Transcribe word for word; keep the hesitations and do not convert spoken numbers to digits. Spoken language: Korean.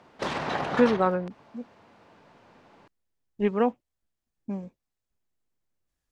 그래서 나는 일부러? 응.